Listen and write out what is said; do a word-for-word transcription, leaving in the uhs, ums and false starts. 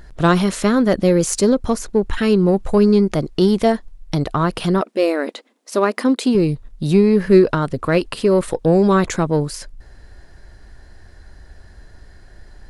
but I have found that there is still a possible pain more poignant than either, and I cannot bear it. So I come to you, you who are the great cure for all my troubles.